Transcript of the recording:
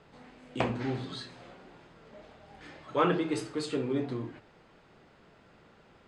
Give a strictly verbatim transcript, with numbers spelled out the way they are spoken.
improves. One of the biggest question we need to